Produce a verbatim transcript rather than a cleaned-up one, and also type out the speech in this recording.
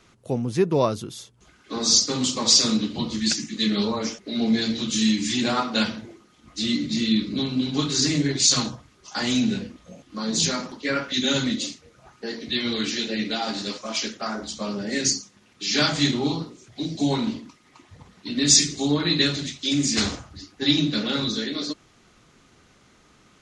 como os idosos. Nós estamos passando, do ponto de vista epidemiológico, um momento de virada, de, de não, não vou dizer inversão ainda, mas já porque era pirâmide, a epidemiologia da idade, da faixa etária dos paranaenses, já virou um cone. E nesse cone, dentro de quinze, de trinta anos, aí nós vamos